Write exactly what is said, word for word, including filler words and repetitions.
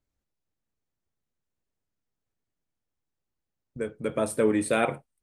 de, de pasteurizar.